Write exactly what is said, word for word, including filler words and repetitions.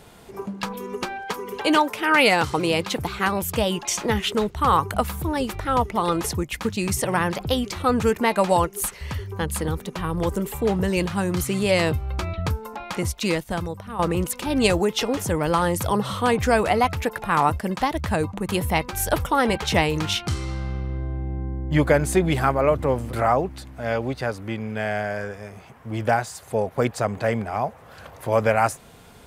In Olkaria, on the edge of the Hell's Gate National Park, are five power plants which produce around eight hundred megawatts. That's enough to power more than four million homes a year. This geothermal power means Kenya, which also relies on hydroelectric power, can better cope with the effects of climate change. You can see we have a lot of drought, uh, which has been uh, with us for quite some time now, for the last